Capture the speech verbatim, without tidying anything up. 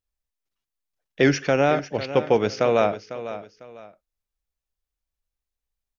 Euskara oztopo bezala